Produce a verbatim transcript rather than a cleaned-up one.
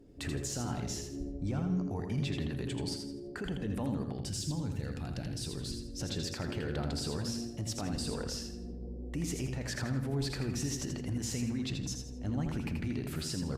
To its size, young or injured individuals could have been vulnerable to smaller theropod dinosaurs, such as Carcharodontosaurus and Spinosaurus. These apex carnivores coexisted in the same regions and likely competed for similar